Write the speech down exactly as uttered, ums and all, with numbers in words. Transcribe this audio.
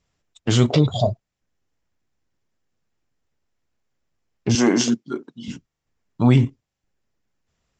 Je comprends. Je, je, je- oui.